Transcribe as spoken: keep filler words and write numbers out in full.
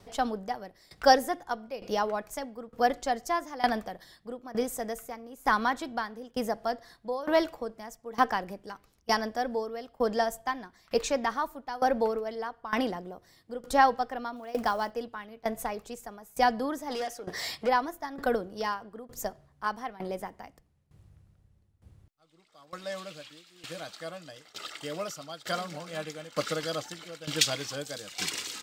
च्या मुद्द्यावर कर्जत अपडेट या व्हॉट्सअप ग्रुपवर चर्चा झाल्यानंतर ग्रुपमधील सदस्यांनी सामाजिक बांधिलकी जपत बोरवेल खोदण्यास पुढाकार घेतला। यानंतर बोरवेल खोदलं असताना एकशे दहा फुटावर बोरवेलला पाणी लागलं। ग्रुपच्या उपक्रमामुळे गावातील पाणी टंचाईची समस्या दूर झाली असून ग्रामस्थांकडून या ग्रुपचं आभार मानले जात आहेत। हा ग्रुप आवडला एवढ्यासाठी की इथे राजकारण नाही, केवळ समाजकारण म्हणून या ठिकाणी पत्रकार असतील किंवा त्यांचे सारे सहकारी असतील